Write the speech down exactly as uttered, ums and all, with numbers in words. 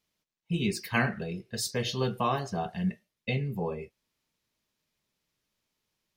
He is currently a special advisor and envoy.